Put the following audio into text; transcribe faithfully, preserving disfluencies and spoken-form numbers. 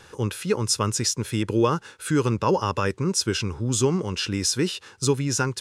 und vierundzwanzigsten Februar führen Bauarbeiten zwischen Husum und Schleswig sowie Sankt